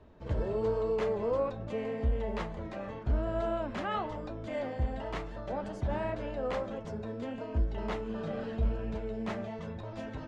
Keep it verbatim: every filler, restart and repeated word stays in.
Oh dear, oh how dear, want to spare me over till the never